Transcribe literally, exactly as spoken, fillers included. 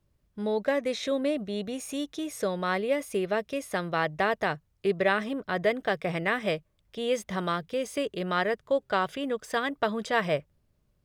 Mogadishu में BBC की Somalia सेवा के संवाददाता, इब्राहिम अदन का कहना है, कि इस धमाके से इमारत को काफ़ी नुकसान पहुँचा है.